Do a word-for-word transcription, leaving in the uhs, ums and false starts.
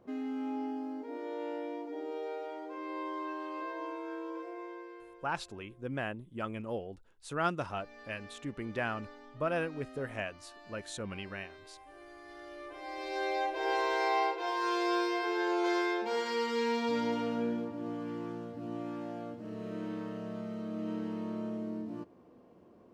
Lastly, the men, young and old, surround the hut and, stooping down, butt at it with their heads, like so many rams.